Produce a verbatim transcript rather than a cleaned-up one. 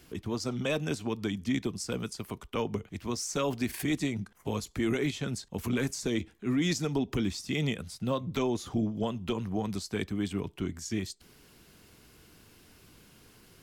It was a madness what they did on seventh of October. It was self-defeating for aspirations of, let's say, reasonable Palestinians, not those who want, don't want the state of Israel to exist.